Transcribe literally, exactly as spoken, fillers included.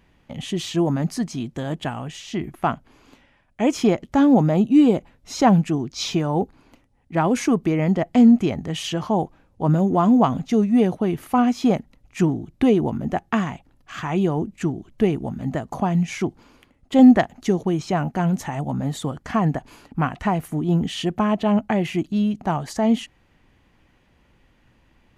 是使我们自己得着释放。而且当我们越向主求饶恕别人的恩典的时候，我们往往就越会发现主对我们的爱，还有主对我们的宽恕，真的就会像刚才我们所看的马太福音十八章二十一到三十